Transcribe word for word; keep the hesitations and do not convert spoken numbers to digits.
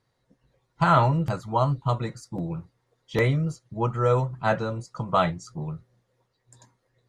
Pound has one public school, James Woodrow Adams Combined School.